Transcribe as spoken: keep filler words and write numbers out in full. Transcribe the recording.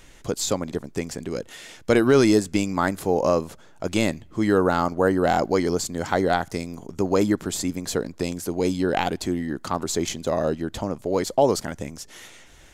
put so many different things into it. But it really is being mindful of, again, who you're around, where you're at, what you're listening to, how you're acting, the way you're perceiving certain things, the way your attitude or your conversations are, your tone of voice, all those kind of things.